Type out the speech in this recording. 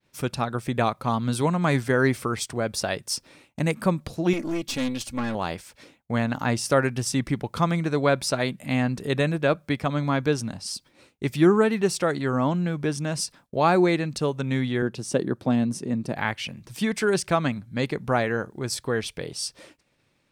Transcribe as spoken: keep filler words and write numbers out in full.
photography dot com is one of my very first websites, and it completely changed my life when I started to see people coming to the website, and it ended up becoming my business. If you're ready to start your own new business, why wait until the new year to set your plans into action? The future is coming. Make it brighter with Squarespace.